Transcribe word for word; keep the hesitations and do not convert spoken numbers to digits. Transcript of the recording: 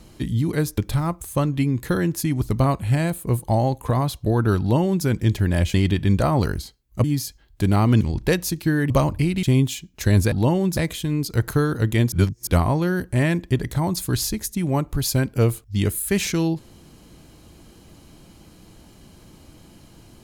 U S the top funding currency with about half of all cross-border loans and internationally in dollars. Of these denominational debt security, about eighty exchange transact loans actions occur against the dollar, and it accounts for sixty-one percent of the official